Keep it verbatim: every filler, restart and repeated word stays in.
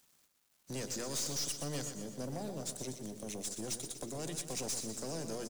Нет, я вас слышу с помехами. Это нормально? Скажите мне, пожалуйста. Я что-то поговорите, пожалуйста, Николай, давайте.